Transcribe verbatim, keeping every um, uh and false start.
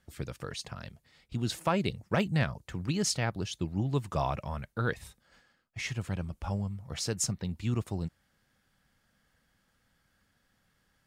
for the first time. He was fighting right now to reestablish the rule of God on earth. I should have read him a poem or said something beautiful and